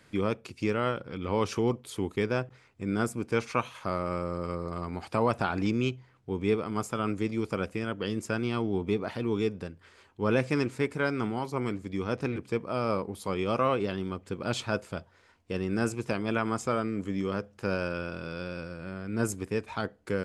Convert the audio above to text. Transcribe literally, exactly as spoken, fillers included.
فيديوهات كتيرة اللي هو شورتس وكده، الناس بتشرح آه، محتوى تعليمي، وبيبقى مثلا فيديو ثلاثين اربعين ثانية وبيبقى حلو جدا. ولكن الفكرة ان معظم الفيديوهات اللي بتبقى قصيرة يعني ما بتبقاش هادفة. يعني الناس بتعملها مثلا فيديوهات، آه، ناس بتضحك،